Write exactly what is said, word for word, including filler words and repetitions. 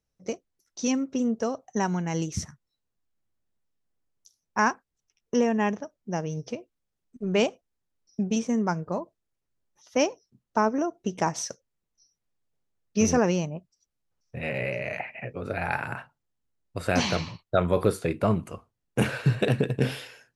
¿Quién pintó la Mona Lisa? A. Leonardo da Vinci. B. Vincent Van Gogh. C. Pablo Picasso. Piénsala bien, ¿eh? Eh, o sea, o sea tam- tampoco estoy tonto.